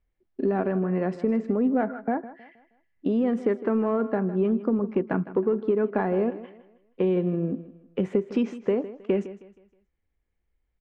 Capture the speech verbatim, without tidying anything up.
la remuneración es muy baja y en cierto modo también como que tampoco quiero caer en ese chiste que es